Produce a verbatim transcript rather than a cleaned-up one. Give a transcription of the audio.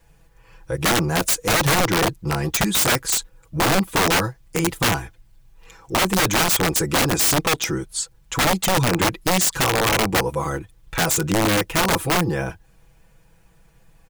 Again, that's eight hundred, nine two six, one four eight five. Or the address once again is Simple Truths, twenty-two hundred East Colorado Boulevard, Pasadena, California,